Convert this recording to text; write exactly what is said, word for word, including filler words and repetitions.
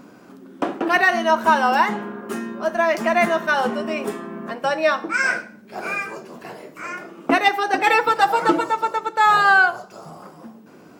Cara de enojado, ¿ves? Otra vez, cara de enojado, Tuti. Antonio. Cara de foto, cara de foto. Cara de foto, cara de foto, foto, foto, foto, foto.